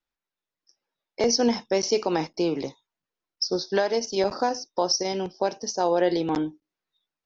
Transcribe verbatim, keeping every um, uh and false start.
Es una especie comestible; sus flores y hojas poseen un fuerte sabor a limón.